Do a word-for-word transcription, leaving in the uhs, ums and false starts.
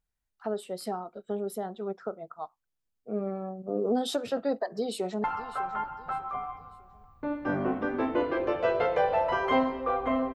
他的学校的分数线就会特别高。嗯，那是不是对本地学生、本地学生、本地学生、本地学生？